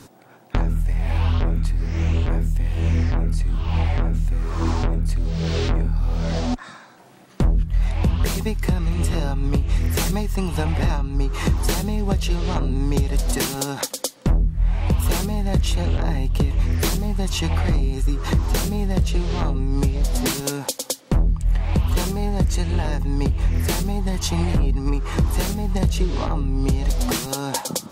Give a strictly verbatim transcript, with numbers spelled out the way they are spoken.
Baby, come and tell me, tell me things about me, tell me what you want me to do. Tell me that you like it, tell me that you're crazy, tell me that you want me to. Tell me that you love me, tell me that you need me, tell me that you want me to go.